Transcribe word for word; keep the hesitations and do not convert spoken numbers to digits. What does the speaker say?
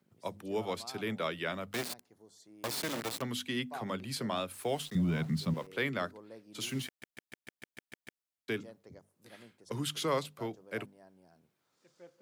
og bruger vores talenter og hjerner bedst. Og selvom der så måske ikke kommer lige så meget forskning ud af den, som var planlagt, så synes jeg selv. Og husk så også på, at